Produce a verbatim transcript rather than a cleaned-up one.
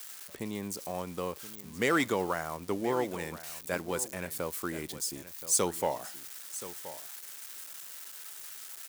opinions on the merry-go-round, the whirlwind that was N F L free agency so far.